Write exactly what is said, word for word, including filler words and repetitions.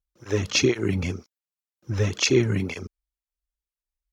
They're cheering him. They're cheering him.